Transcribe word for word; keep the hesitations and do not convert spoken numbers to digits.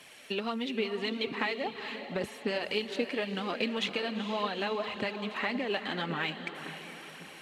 اللي هو مش بيلزمني بحاجة، بس إيه الفكرة إن هو إيه المشكلة إن هو لو احتاجني في حاجة لأ أنا معاك.